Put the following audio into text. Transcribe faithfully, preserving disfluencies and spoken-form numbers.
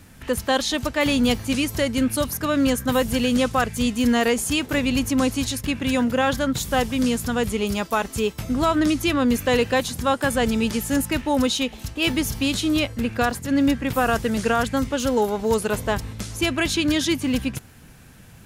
Это старшее поколение активисты Одинцовского местного отделения партии «Единая Россия» провели тематический прием граждан в штабе местного отделения партии. Главными темами стали качество оказания медицинской помощи и обеспечение лекарственными препаратами граждан пожилого возраста. Все обращения жителей фиксировали.